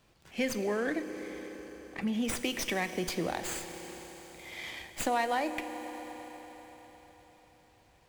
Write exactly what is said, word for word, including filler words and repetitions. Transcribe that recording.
His word, I mean, he speaks directly to us. So I like